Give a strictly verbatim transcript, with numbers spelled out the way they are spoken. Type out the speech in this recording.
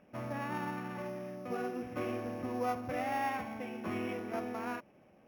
quando sinto sua pressa em derramar.